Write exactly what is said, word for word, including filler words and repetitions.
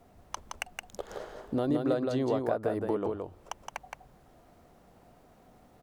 Nani belanji wakata ibolo.